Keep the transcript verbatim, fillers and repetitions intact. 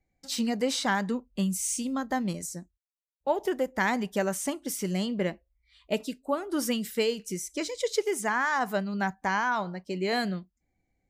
tinha deixado em cima da mesa. Outro detalhe que ela sempre se lembra é que quando os enfeites que a gente utilizava no Natal, naquele ano,